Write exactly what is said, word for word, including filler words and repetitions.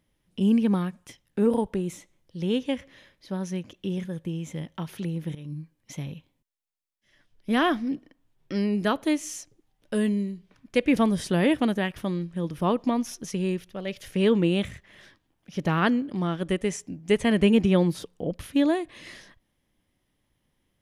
eengemaakt Europees leger, zoals ik eerder deze aflevering zei. Ja, dat is een tipje van de sluier van het werk van Hilde Voutmans. Ze heeft wellicht veel meer gedaan, maar dit, is, dit zijn de dingen die ons opvielen.